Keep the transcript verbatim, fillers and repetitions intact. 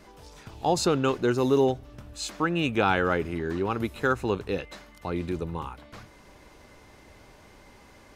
Also note there's a little springy guy right here. You want to be careful of it while you do the mod.